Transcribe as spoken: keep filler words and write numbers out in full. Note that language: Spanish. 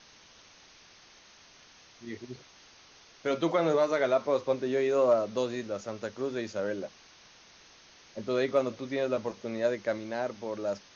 Sí, justo. Pero tú cuando vas a Galápagos, ponte, yo he ido a dos islas, Santa Cruz e Isabela. Entonces ahí cuando tú tienes la oportunidad de caminar por las